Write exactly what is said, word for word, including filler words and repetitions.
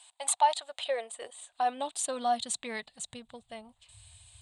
In spite of appearances, I am not so light a spirit as people think.